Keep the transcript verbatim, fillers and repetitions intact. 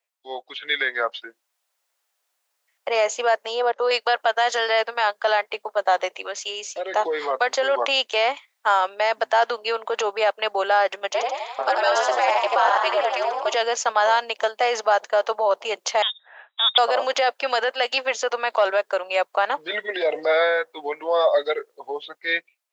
वो कुछ नहीं लेंगे आपसे। अरे ऐसी बात नहीं है, बट वो एक बार पता चल जाए तो मैं अंकल आंटी को बता देती, बस यही सीखता। बट चलो ठीक है, हाँ मैं बता दूंगी उनको जो भी आपने बोला आज मुझे, और मैं उससे बैठ के बात भी करती हूँ। मुझे अगर समाधान निकलता है इस बात का तो बहुत ही अच्छा है। तो अगर मुझे आपकी मदद लगी फिर से तो मैं कॉल बैक करूंगी आपको, है ना? बिल्कुल यार, मैं तो बोलूँगा अगर हो सके